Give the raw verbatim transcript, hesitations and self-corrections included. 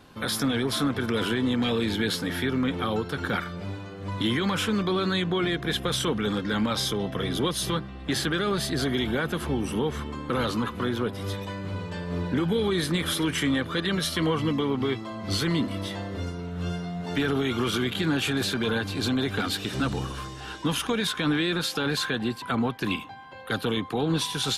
остановился на предложении малоизвестной фирмы «Аутокар». Ее машина была наиболее приспособлена для массового производства и собиралась из агрегатов и узлов разных производителей. Любого из них в случае необходимости можно было бы заменить. Первые грузовики начали собирать из американских наборов. Но вскоре с конвейера стали сходить АМО три, который полностью состоял